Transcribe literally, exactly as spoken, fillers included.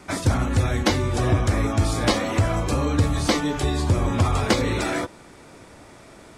Times like these that make me say, oh Lord, if you see that this come my way.